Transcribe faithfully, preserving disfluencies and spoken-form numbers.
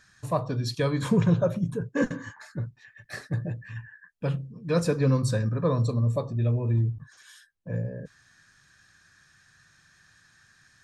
fatte di schiavitù nella vita. Per, grazie a Dio non sempre, però insomma ne ho fatti di lavori... eh,